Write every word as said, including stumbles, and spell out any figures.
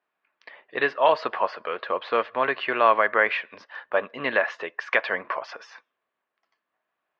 It is also possible to observe molecular vibrations by an inelastic scattering process.